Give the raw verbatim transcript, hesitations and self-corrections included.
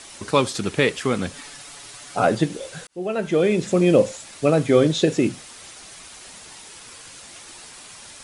were close to the pitch, weren't they? Uh, it's a, well, when I joined, funny enough, when I joined City,